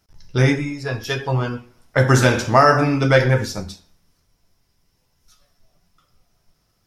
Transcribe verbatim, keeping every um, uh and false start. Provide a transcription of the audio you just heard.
Ladies and gentlemen, I present Marvin the Magnificent.